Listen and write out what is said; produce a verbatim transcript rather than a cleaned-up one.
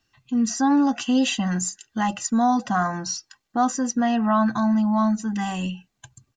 In some locations, like small towns, buses may run only once a day.